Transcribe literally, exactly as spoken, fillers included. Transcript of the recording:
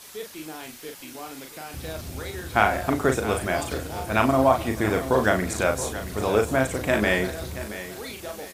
Hi, I'm Chris at LiftMaster, and I'm going to walk you through the programming steps for the LiftMaster Chem A